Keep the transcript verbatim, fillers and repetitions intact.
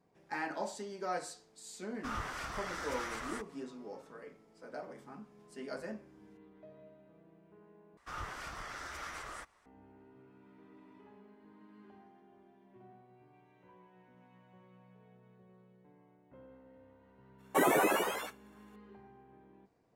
And I'll see you guys soon, probably for a review of Gears of War three. So that'll be fun. See you guys then.